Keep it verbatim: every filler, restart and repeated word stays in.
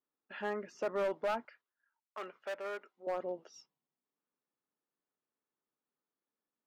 hang several black, unfeathered wattles.